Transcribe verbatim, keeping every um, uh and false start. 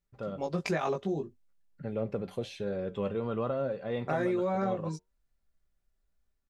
انت مضيت لي على طول. لو انت بتخش توريهم الورقه ايا كان بقى الاختيار. ايوه.